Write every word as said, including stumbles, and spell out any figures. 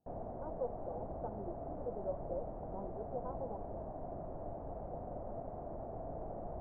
Important parmi les titres de l'orchestre dans les opéras romantiques.